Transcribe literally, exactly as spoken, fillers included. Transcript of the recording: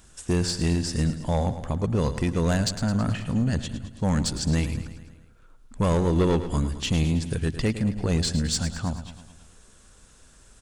This is in all probability the last time I shall mention Florence's name. Dwell a little upon the change that had taken place in her psychology.